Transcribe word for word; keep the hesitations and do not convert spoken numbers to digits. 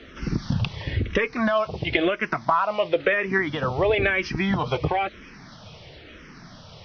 Take a note, you can look at the bottom of the bed here, you get a really nice view of the cross